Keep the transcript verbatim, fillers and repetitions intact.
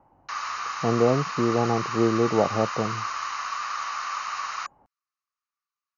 And then she went on to relate what happened.